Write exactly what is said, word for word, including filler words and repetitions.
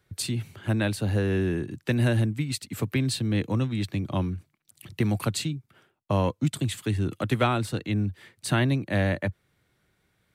han altså havde, den havde han vist i forbindelse med undervisning om demokrati og ytringsfrihed. Og det var altså en tegning af, af